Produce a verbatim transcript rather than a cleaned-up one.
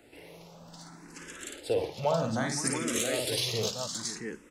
So one of the nice things about this kit